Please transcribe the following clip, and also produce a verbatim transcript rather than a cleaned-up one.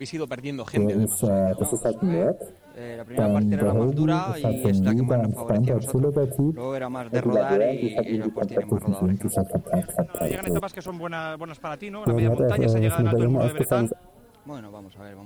Habéis ido perdiendo gente, además. Eh, la primera parte era la más dura y es la que más nos favorecía a nosotros. Luego era más de rodar y, y después tiene más rodadores. Llegan etapas que son buenas, buenas para ti, ¿no? La media montaña, esa llegada al Alto del Muro de Bretagne. Bueno, vamos a ver, vamos.